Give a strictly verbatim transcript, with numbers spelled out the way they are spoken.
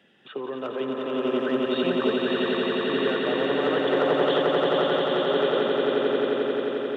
Sobre las veinte y veinticinco y acabamos la noche.